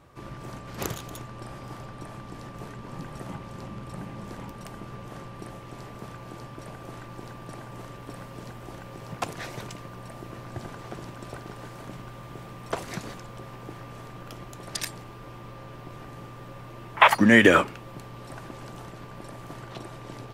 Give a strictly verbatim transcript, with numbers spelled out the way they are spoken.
Grenade out.